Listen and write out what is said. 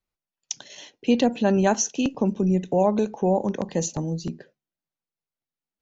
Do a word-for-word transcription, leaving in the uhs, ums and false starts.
Peter Planyavsky komponiert Orgel-, Chor- und Orchestermusik.